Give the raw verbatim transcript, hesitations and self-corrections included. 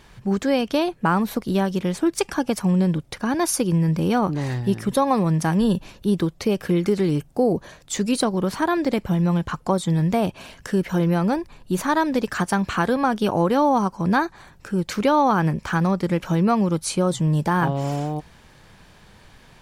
모두에게 마음속 이야기를 솔직하게 적는 노트가 하나씩 있는데요. 네. 이 교정원 원장이 이 노트의 글들을 읽고 주기적으로 사람들의 별명을 바꿔주는데 그 별명은 이 사람들이 가장 발음하기 어려워하거나 그 두려워하는 단어들을 별명으로 지어줍니다. 어.